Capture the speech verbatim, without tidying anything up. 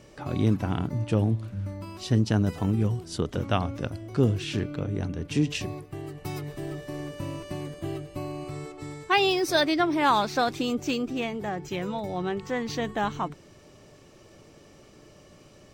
考验当中，身障的朋友所得到的各式各样的支持。欢迎所有听众朋友收听今天的节目，我们正式的好